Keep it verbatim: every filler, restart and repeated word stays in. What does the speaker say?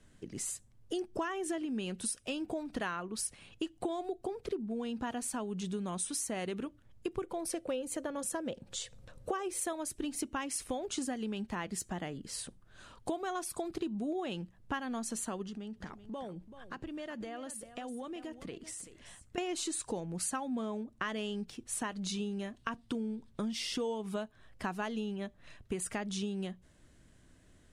eles. Em quais alimentos encontrá-los e como contribuem para a saúde do nosso cérebro e, por consequência, da nossa mente. Quais são as principais fontes alimentares para isso? Como elas contribuem para a nossa saúde mental? Bom, a primeira delas é o ômega três. Peixes como salmão, arenque, sardinha, atum, anchova, cavalinha, pescadinha,